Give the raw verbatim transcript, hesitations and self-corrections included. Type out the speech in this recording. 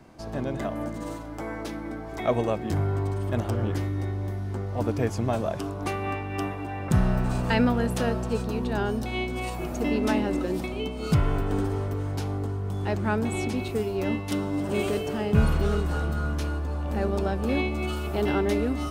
and in health. I will love you and honor you all the days of my life. I, Melissa, take you, John, to be my husband. I promise to be true to you in good times and in bad. I will love you and honor you